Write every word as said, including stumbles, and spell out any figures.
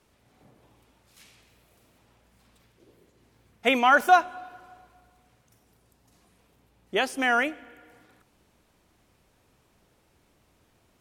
Hey, Martha? Yes, Mary?